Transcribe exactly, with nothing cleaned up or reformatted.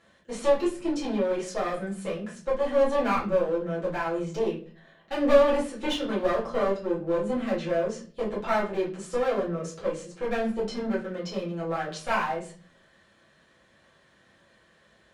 The circus continually swells and sinks, but the hills are not bold, nor the valleys deep. And though it is sufficiently well clothed with woods and hedgerows, yet the poverty of the soil in most places prevents the timber from attaining a large size.